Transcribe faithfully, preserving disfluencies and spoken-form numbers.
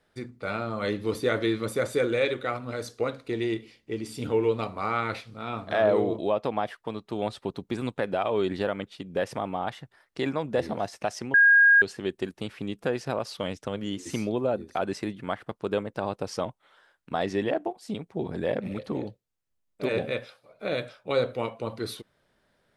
Então, aí você, às vezes, você acelera e o carro não responde porque ele, ele se enrolou na marcha. Não, não, É, o, eu. o automático, quando tu, vamos supor, tu pisa no pedal, ele geralmente desce uma marcha, que ele não desce uma marcha, Isso, você tá simulando. O C V T ele tem infinitas relações, então ele isso, simula a isso. descida de marcha para poder aumentar a rotação. Mas ele é bonzinho, pô, ele é muito, muito bom. É, é, é. Olha, para uma pessoa.